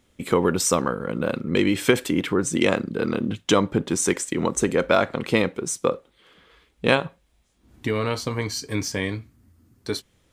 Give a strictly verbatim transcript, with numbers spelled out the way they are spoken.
over to summer, and then maybe fifty towards the end, and then jump into sixty once I get back on campus. But yeah. Do you want to know something insane? Just